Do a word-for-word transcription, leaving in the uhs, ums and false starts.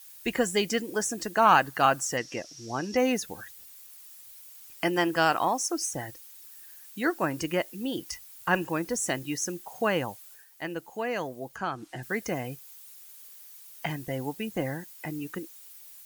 because they didn't listen to God. God said, get one day's worth. And then God also said, you're going to get meat. I'm going to send you some quail, and the quail will come every day, and they will be there, and you can